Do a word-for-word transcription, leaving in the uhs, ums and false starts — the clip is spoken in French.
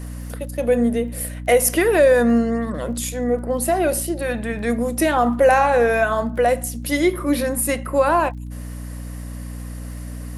Très très bonne idée. Est-ce que euh, tu me conseilles aussi de, de- de goûter un plat, euh, un plat typique ou je ne sais quoi?